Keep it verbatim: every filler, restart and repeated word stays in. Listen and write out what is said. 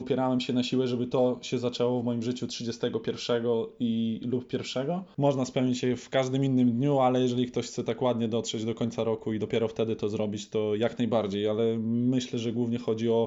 upierałem się na siłę, żeby to się zaczęło w moim życiu trzydziestego pierwszego i lub pierwszego. Można spełnić je w każdym innym dniu, ale jeżeli ktoś chce tak ładnie dotrzeć do końca roku i dopiero wtedy to zrobić, to jak najbardziej, ale myślę, że głównie chodzi o